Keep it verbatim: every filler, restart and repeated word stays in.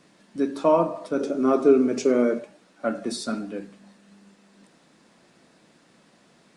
They thought that another meteorite had descended.